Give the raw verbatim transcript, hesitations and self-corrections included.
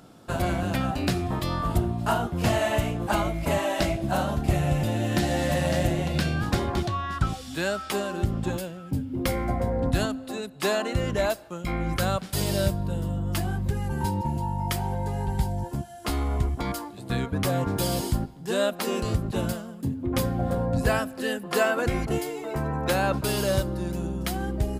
Okay, okay, okay. Da da da da da da da da da da da. Stupid da da da da da da da da da da da da.